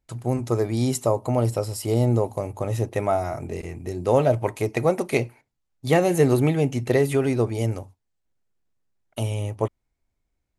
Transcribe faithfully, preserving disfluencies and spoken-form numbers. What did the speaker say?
tu punto de vista o cómo le estás haciendo con, con ese tema de- del dólar, porque te cuento que ya desde el dos mil veintitrés yo lo he ido viendo. eh,